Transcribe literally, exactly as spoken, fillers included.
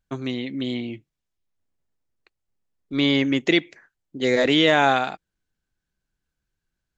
Mi, mi, mi, mi trip llegaría